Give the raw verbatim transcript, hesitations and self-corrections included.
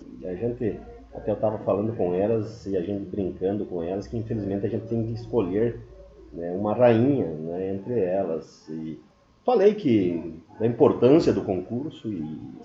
E a gente, até eu estava falando com elas e a gente brincando com elas, que infelizmente a gente tem que escolher, né, uma rainha, né, entre elas. E falei que da importância do concurso e